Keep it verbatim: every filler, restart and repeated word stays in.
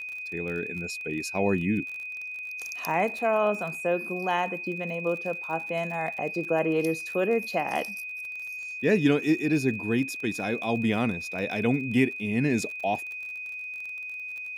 Taylor in the space. How are you? Hi, Charles. I'm so glad that you've been able to pop in our EduGladiators Twitter chat. Yeah, you know, it, it is a great space. I, I'll be honest. I, I don't get in as often